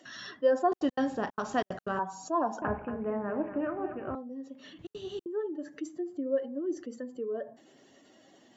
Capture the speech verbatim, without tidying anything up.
There were some students like outside the class, so I was asking them like what's going on what's going on then I say hey you know the Kristen Stewart you know who is Kristen Stewart